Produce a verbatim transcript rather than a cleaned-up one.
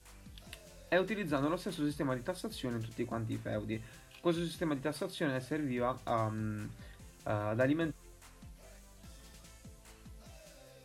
e utilizzando lo stesso sistema di tassazione in tutti quanti i feudi. Questo sistema di tassazione serviva a, a, ad alimentare